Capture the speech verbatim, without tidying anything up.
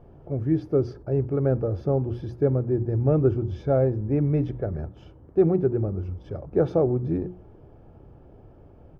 com vistas à implementação do sistema de demandas judiciais de medicamentos. Tem muita demanda judicial, que a saúde